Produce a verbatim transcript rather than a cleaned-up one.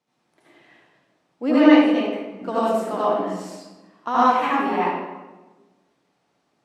We might think God's forgotten us. Our caveat